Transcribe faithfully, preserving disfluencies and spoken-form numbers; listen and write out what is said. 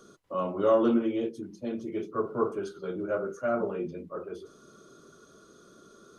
Um, we are limiting it to ten tickets per purchase because I do have a travel agent participate.